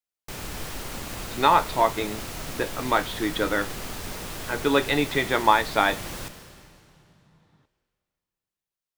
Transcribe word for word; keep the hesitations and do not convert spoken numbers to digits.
not talking that much to each other. I feel like any change on my side